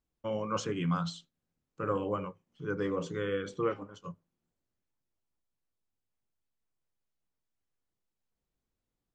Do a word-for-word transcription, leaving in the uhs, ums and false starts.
no, no seguí más. Pero bueno, ya te digo, sí que estuve con eso.